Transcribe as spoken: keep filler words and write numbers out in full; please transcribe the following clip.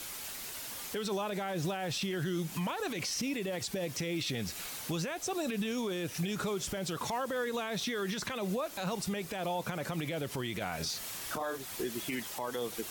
There was a lot of guys last year who might have exceeded expectations. Was that something to do with new coach Spencer Carberry last year, or just kind of what helps make that all kind of come together for you guys? Carb is a huge part of the